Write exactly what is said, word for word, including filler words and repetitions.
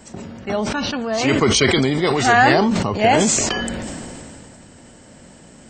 The old-fashioned way. So you put chicken, then you get, was it ham? Okay. Yes.